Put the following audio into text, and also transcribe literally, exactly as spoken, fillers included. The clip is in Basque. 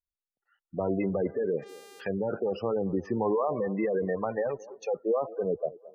Baldin baitere, jendarte osoaren bizimodua mendiaren emanean funtsatua zenetan.